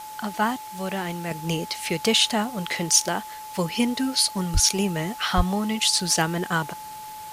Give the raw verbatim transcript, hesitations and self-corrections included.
Awadh wurde ein Magnet für Dichter und Künstler, wo Hindus und Muslime harmonisch zusammenarbeiten.